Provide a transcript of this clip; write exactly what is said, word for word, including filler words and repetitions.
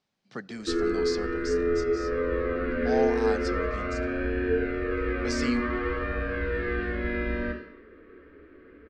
produced from those circumstances. All odds are against you. But see,